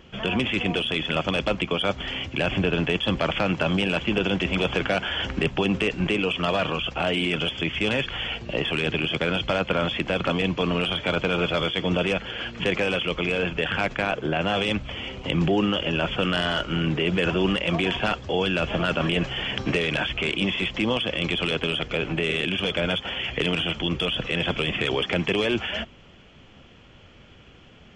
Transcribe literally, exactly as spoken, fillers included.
dos mil seiscientos seis en la zona de Panticosa y la ciento treinta y ocho en Parzán, también la ciento treinta y cinco cerca de Puente de los Navarros. Hay restricciones, es obligatorio uso de cadenas para transitar también por numerosas carreteras de esa red secundaria cerca de las localidades de Jaca, La Nave, en Bun, en la zona de Verdún, en Bielsa o en la zona también de Benasque. Insistimos en que es obligatorio el uso de cadenas en numerosos puntos en esa provincia de Huesca. En Teruel